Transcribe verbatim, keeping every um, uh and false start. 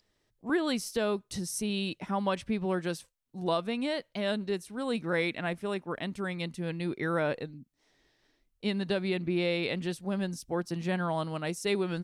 really stoked to see how much people are just loving it, and it's really great. And I feel like we're entering into a new era in in the W N B A and just women's sports in general. And when I say women's